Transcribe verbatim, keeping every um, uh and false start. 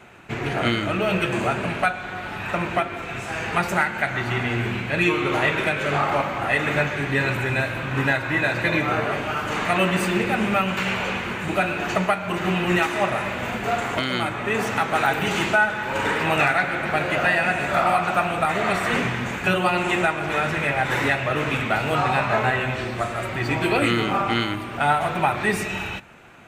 Hmm. Lalu yang kedua, tempat tempat masyarakat di sini kan gitu, lain dengan Pemkot, lain dengan dinas-dinas kan gitu. Kalau di sini kan memang bukan tempat berkumpulnya orang, otomatis hmm. apalagi kita mengarah ke tempat kita yang ada. Kalau ada tamu-tamu mesti ke ruangan kita masing-masing yang ada, yang baru dibangun dengan dana yang cukup fantastis itu kan gitu. Hmm. Hmm. Uh, otomatis